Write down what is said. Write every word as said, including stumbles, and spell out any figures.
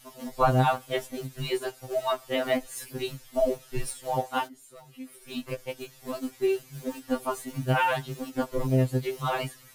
Um quadrado desta empresa com uma tela screen. Bom, pessoal, a lição que fica é que quando tem muita facilidade, muita promessa demais,